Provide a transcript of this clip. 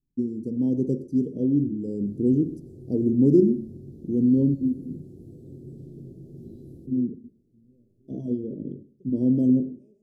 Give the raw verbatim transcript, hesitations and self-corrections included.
يجمعوا داتا كتير قوي للبروجكت او للموديل، وانهم ايوه ايوه ما هم